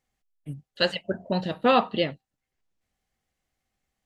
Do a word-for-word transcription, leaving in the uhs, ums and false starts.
Fazer por conta própria?